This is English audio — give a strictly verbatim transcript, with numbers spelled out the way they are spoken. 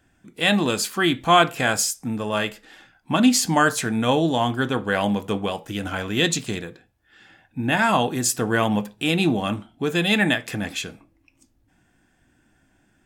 endless free podcasts and the like, money smarts are no longer the realm of the wealthy and highly educated. Now it's the realm of anyone with an internet connection.